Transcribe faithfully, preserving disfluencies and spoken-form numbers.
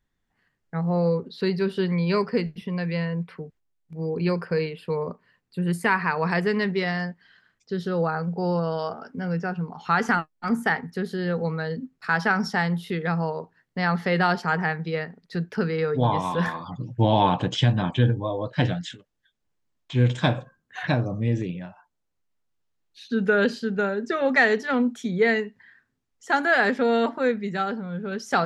然后所以就是你又可以去那边徒步，又可以说就是下海。我还在那边就是玩过那个叫什么滑翔伞，就是我们爬上山去，然后那样飞到沙滩边，就特别有意思。哇，我的天呐，这我我太想去了，这是太太 amazing 了。是的，是的，就我感觉这种体验相对来说会比较怎么说小